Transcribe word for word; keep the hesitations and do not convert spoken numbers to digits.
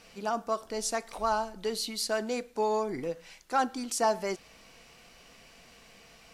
Il emportait sa croix dessus son épaule quand il savait